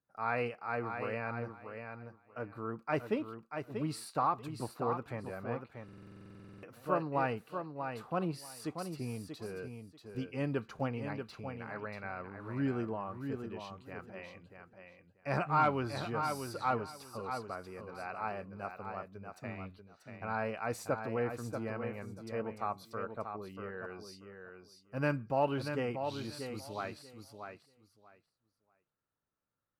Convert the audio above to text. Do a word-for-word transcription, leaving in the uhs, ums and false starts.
I I ran I ran a group. I think I think we stopped we before, stopped the pandemic, before the pandemic. From but like from like twenty sixteen to, to the end of twenty nineteen. I ran a really long fifth edition campaign, campaign, and I was just I was I was toast by the end of that. I had nothing left in the tank, and I I stepped away from DMing and tabletops for a couple of years, and then Baldur's Gate just was like was like.